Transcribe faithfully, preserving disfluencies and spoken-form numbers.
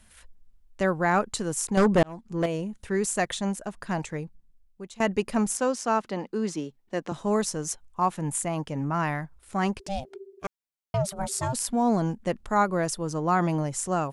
Their route to the snow belt lay through sections of country which had become so soft and oozy that the horses often sank in mire, flank deep, and were so swollen that progress was alarmingly slow.